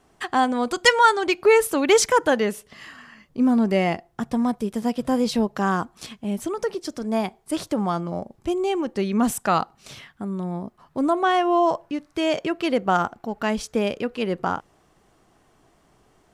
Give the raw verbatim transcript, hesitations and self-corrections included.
あのとてもあのリクエスト嬉しかったです。今ので温まっていただけたでしょうか。えー、その時ちょっとね、ぜひともあのペンネームといいますか、あのお名前を言ってよければ、公開してよければ